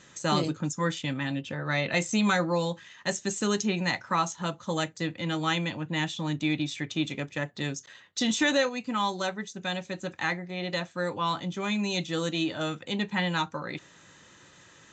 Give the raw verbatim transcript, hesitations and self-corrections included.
excel as a consortium manager, right? I see my role as facilitating that cross-hub collective in alignment with national and D O D strategic objectives to ensure that we can all leverage the benefits of aggregated effort while enjoying the agility of independent operations.